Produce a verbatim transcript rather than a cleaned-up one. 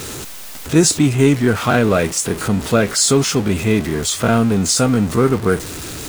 This behavior highlights the complex social behaviors found in some invertebrate